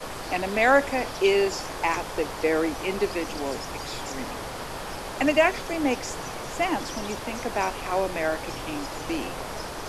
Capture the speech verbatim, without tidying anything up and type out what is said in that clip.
And America is at the very individual extreme. And it actually makes sense when you think about how America came to be.